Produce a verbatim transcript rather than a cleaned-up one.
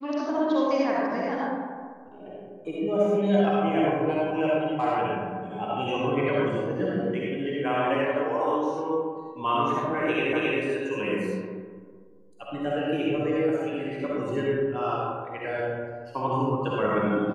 এগুলো তো তাহলে চলতেই থাকবে, তাই না? এগুলো আসলে আপনি অ্যাভয়েড না করলে আপনি পারবেন না। আপনি যখন এটা বোঝাতে যাবেন দেখবেন যে গ্রামের একটা বড় অংশ মানুষ আপনার এগেনস্ট এগেনস্টে চলে গেছে। আপনি তাদেরকে এইভাবে আসলে জিনিসটা বুঝিয়ে আহ এটা সমাধান করতে পারবেন না।